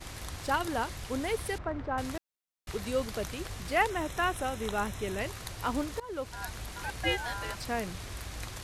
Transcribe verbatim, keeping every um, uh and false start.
चावला उन्नैस सए पञ्चानबे मे उद्योगपति जय मेहतासँ विवाह कयलनि आ हुनका लोकनिक छनि।